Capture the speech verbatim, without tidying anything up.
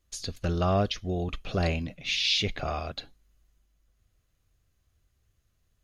West of the large walled plain Schickard.